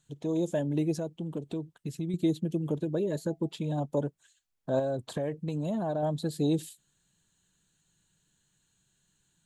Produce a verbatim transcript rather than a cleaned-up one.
करते हो या फैमिली के साथ तुम करते हो, किसी भी केस में तुम करते हो भाई, ऐसा कुछ यहाँ पर थ्रेट नहीं है, आराम से सेफ।